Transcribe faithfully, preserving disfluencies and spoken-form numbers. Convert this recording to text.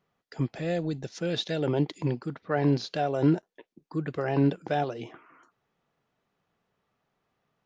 Compare with the first element in Gudbrandsdalen, Gudbrand Valley.